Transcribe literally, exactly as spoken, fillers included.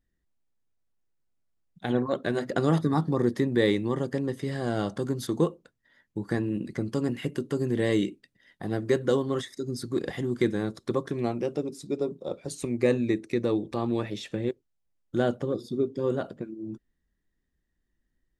انا بر... انا انا رحت معاك مرتين باين. مره كنا فيها طاجن سجق، وكان كان طاجن حته طاجن رايق. انا بجد اول مره شفت طاجن سجق حلو كده. انا كنت باكل من عندها طاجن سجق ده ببقى بحسه مجلد كده وطعمه وحش، فاهم؟ لا، الطبق السجق بتاعه لا كان.